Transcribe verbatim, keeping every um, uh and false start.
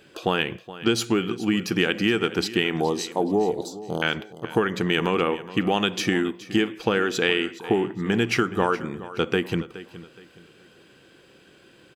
playing. This would lead to the idea that this game was a world, and according to Miyamoto, he wanted to give players a, quote, miniature garden that they can